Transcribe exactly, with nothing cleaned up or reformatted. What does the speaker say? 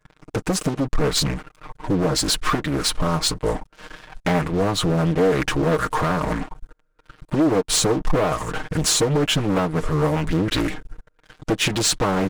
that this little person, who was as pretty as possible, and was one day to wear a crown, grew up so proud and so much in love with her own beauty, that she despised